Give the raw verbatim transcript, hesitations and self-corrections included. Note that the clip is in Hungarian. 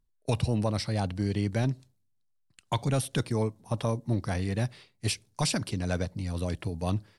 otthon van a saját bőrében, akkor az tök jól hat a munkahelyére, és azt sem kéne levetnie az ajtóban,